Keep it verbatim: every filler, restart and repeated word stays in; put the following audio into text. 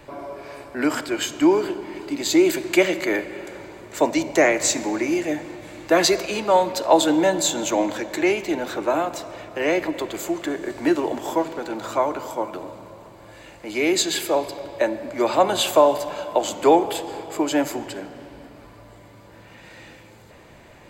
Luchters door, die de zeven kerken van die tijd symboleren. Daar zit iemand als een mensenzoon, gekleed in een gewaad, reikend tot de voeten, het middel omgord met een gouden gordel. En Jezus valt en Johannes valt als dood voor zijn voeten.